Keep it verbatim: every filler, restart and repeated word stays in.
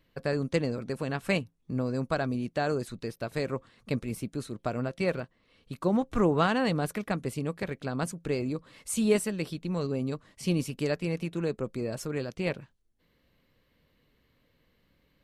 trata de un tenedor de buena fe, no de un paramilitar o de su testaferro que en principio usurparon la tierra. ¿Y cómo probar además que el campesino que reclama su predio sí es el legítimo dueño si ni siquiera tiene título de propiedad sobre la tierra?